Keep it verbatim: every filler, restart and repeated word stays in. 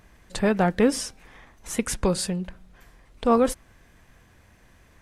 है that is six percent. तो अगर